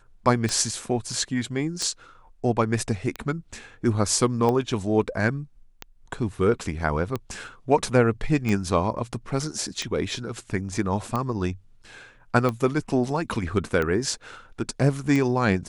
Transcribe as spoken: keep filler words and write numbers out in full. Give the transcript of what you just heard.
by Missus Fortescue's means, or by Mister Hickman, who has some knowledge of Lord M., covertly, however, what their opinions are of the present situation of things in our family, and of the little likelihood there is that ever the alliance